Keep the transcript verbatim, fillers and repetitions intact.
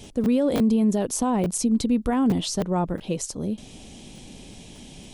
"The real Indians outside seem to be brownish," said Robert hastily.